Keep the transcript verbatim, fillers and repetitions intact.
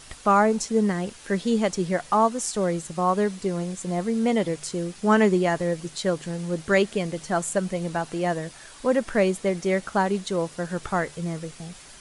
far into the night, for he had to hear all the stories of all their doings, and every minute or two one or the other of the children would break in to tell something about the other, or to praise their dear Cloudy Jewel for her part in everything.